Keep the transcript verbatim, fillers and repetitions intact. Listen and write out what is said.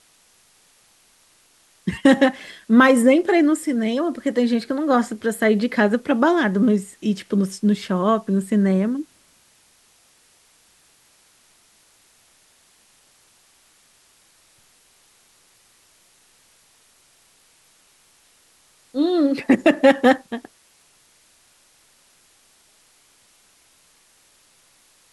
Mas nem pra ir no cinema, porque tem gente que não gosta pra sair de casa pra balada, mas ir tipo no, no shopping, no cinema. Hum.